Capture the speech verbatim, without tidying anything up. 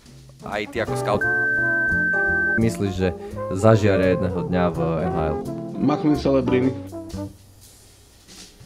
Aj ty ako scout. Myslíš, že zažiaria jedného dňa v en há el? Machlin Celebrini.